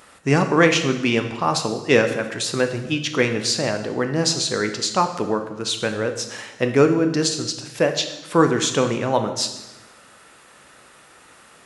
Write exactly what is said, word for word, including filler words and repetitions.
The operation would be impossible if, after cementing each grain of sand, it were necessary to stop the work of the spinnerets and go to a distance to fetch further stony elements.